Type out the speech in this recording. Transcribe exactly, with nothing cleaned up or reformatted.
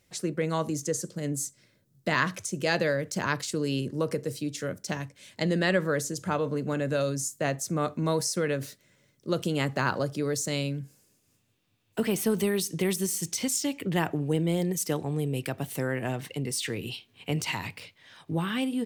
actually bring all these disciplines back together to actually look at the future of tech. And the metaverse is probably one of those that's mo- most sort of looking at that, like you were saying. Okay, so there's there's the statistic that women still only make up a third of industry in tech. Why do you